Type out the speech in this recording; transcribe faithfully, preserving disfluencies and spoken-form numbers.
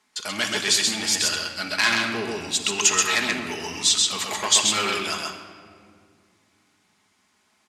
a Methodist minister, and Anne Bournes, daughter of Henry Bournes of Crossmolina.